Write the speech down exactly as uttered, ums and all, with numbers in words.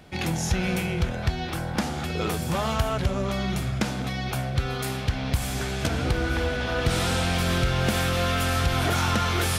You can see the bottom. Promise